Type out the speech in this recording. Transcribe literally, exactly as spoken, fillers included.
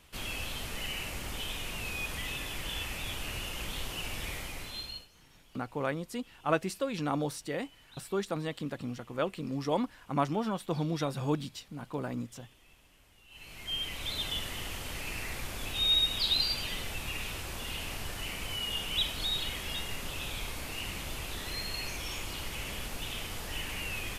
Na koľajnici, ale ty stojíš na moste a stojíš tam s nejakým takým už ako veľkým mužom a máš možnosť toho muža zhodiť na koľajnice.